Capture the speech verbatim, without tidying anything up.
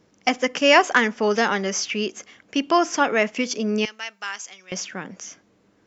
As the chaos unfolded on the streets people sought refuge in nearby bars and restaurants